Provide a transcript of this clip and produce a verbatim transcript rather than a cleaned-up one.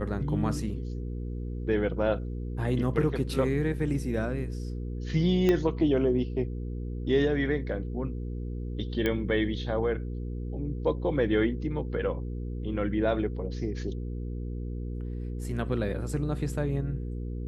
Jordan, ¿cómo así? De verdad. Ay, Y no, por pero qué ejemplo, chévere, felicidades. sí es lo que yo le dije. Y ella vive en Cancún y quiere un baby shower un poco medio íntimo, pero inolvidable, por así decirlo. Sí, no, pues la idea es hacer una fiesta bien,